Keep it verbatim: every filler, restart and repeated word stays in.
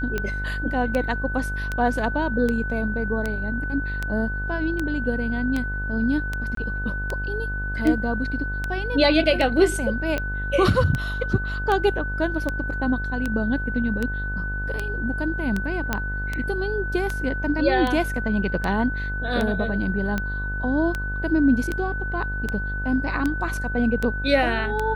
Kaget aku pas pas apa beli tempe gorengan kan, eh, Pak ini beli gorengannya, taunya pas di oh, kok ini kayak gabus gitu, Pak ini iya iya kayak gabus tempe. Kaget aku kan pas waktu pertama kali banget gitu nyobain, oh, kayak ini bukan tempe ya Pak, itu menjes ya, tempe yeah. menjes katanya gitu kan. uh, bapaknya bilang, oh tempe menjes itu apa Pak gitu, tempe ampas katanya gitu. yeah. Oh